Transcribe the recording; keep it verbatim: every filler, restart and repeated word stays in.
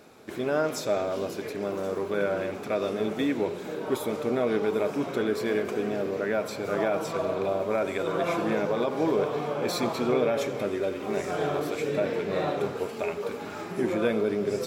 Finanza, la settimana europea è entrata nel vivo, questo è un torneo che vedrà tutte le sere impegnato ragazzi e ragazze nella pratica della disciplina pallavolo e, e si intitolerà Città di Latina, che è la nostra città è molto importante. Io ci tengo a ringraziare